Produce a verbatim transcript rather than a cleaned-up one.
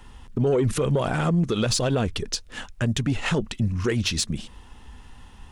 The more infirm I am, the less I like it, and to be helped enrages me.